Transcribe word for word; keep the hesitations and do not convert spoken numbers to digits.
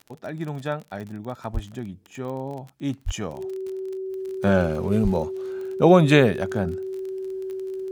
딸기 농장 아이들과 가보신 적 있죠? 있죠. 네, 우리는 뭐 요건 이제 약간